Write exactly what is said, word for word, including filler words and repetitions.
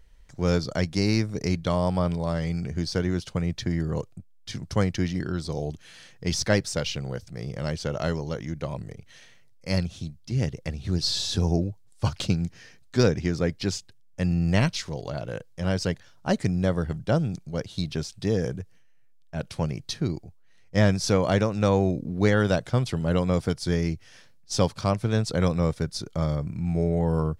was I gave a Dom online who said he was twenty-two year old, twenty-two years old, a Skype session with me, and I said, I will let you Dom me. And he did, and he was so fucking good. He was like just a natural at it. And I was like, I could never have done what he just did at twenty-two. And so I don't know where that comes from. I don't know if it's a self-confidence. I don't know if it's um, more